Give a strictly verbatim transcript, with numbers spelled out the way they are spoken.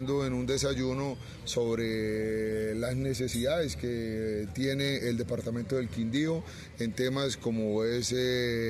En un desayuno sobre las necesidades que tiene el departamento del Quindío en temas como es eh,